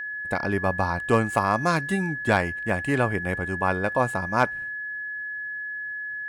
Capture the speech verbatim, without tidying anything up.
จากอาลีบาบาจนสามารถยิ่งใหญ่อย่างที่เราเห็นในปัจจุบันแล้วก็สามารถ